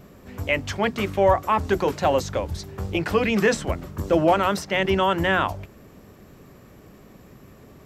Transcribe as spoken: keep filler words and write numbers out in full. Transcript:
and twenty-four optical telescopes, including this one, the one I'm standing on now.